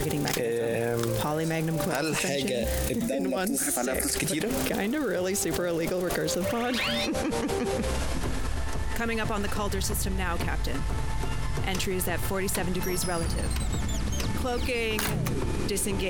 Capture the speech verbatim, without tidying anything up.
Polymagnum هل حاجة ابدأ تصرف عليها فلوس كتيرة؟ Kind of really super illegal recursive pod. Coming up on the Calder system now, Captain. Entry is at forty-seven degrees relative. Cloaking, disengage.